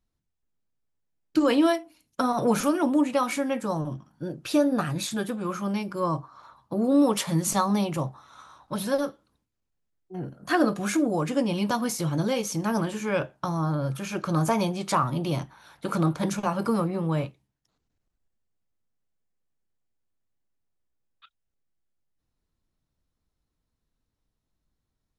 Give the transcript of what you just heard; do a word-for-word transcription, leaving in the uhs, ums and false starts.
对，因为嗯、呃我说那种木质调是那种嗯偏男士的，就比如说那个乌木沉香那种，我觉得嗯，他可能不是我这个年龄段会喜欢的类型，他可能就是呃就是可能再年纪长一点，就可能喷出来会更有韵味。